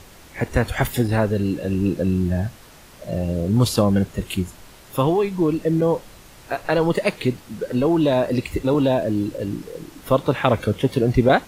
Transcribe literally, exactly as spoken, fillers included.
حتى تحفز هذا المستوى من التركيز. فهو يقول انه انا متاكد لولا لولا فرط الحركه وتشتت الانتباه